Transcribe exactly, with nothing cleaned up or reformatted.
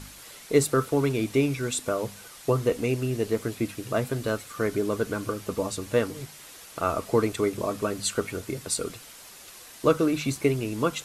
is performing a dangerous spell, one that may mean the difference between life and death for a beloved member of the Blossom family, uh, according to a logline description of the episode. Luckily, she's getting a much